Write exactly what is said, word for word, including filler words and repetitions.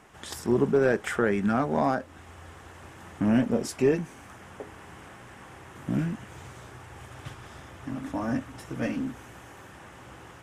Just a little bit of that tray, not a lot. Alright, that's good. Alright. And apply it to the vein.